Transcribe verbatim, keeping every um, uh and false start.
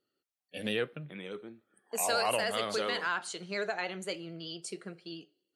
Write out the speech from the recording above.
In the open? In the open. So oh, it says equipment so, option. Here are the items that you need to compete